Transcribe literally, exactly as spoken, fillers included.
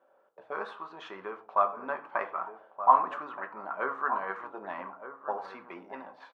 The first was a sheet of club notepaper, on which was written over and over the name Halsey B. Innes.